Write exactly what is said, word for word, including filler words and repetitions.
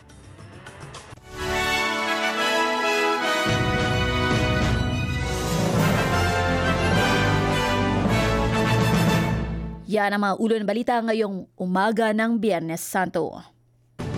Yan ang mga ulo ng balita ngayong umaga ng Biyernes Santo.